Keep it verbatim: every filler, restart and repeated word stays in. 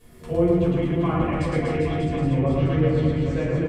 Poised to redefine expectations in the luxury of success.